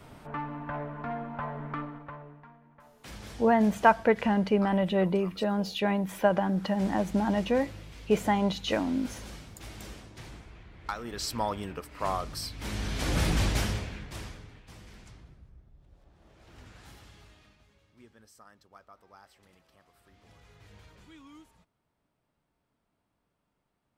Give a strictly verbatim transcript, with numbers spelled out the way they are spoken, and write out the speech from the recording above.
When Stockport County manager Dave Jones joined Southampton as manager, he signed Jones. I lead a small unit of progs. We have been assigned to wipe out the last remaining camp of Freeborn. If we lose,